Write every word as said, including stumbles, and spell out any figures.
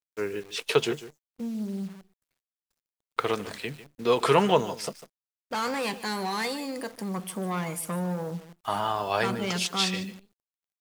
시켜줄 음. 그런 느낌? 너 그런 거는 없어? 나는 약간 와인 같은 거 좋아해서 아 나도 와인은 또 약간 좋지.